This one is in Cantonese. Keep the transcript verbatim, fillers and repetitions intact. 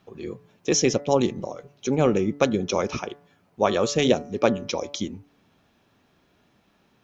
無聊，這四十多年來，總有你不願再提，或有些人你不願再見。